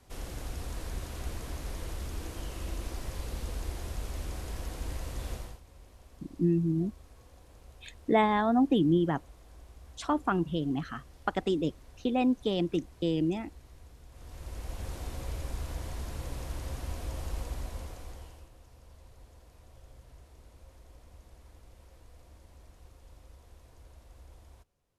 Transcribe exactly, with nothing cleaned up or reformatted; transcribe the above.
อือฮึแล้วน้องตีมีแบบชอบฟังเพลงไหมคะปกติเด็กที่เล่นเกมติดเกมเนี่ย